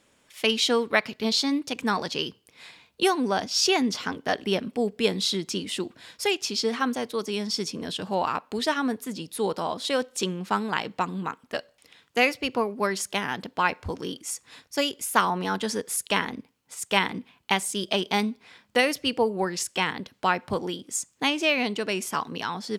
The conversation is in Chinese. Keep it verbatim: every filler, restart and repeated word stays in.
facial recognition technology， 用了现场的脸部辨识技术。所以其实他们在做这件事情的时候啊，不是他们自己做的哦，是由警方来帮忙的。Those people were scanned by police. 所以扫描就是 scan, scan, S C A N. Those people were scanned by police. 那一些人就被扫描，是